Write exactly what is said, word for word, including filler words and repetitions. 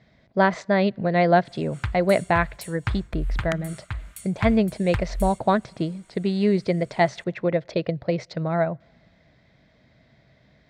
Last night, when I left you, I went back to repeat the experiment, intending to make a small quantity to be used in the test which would have taken place tomorrow.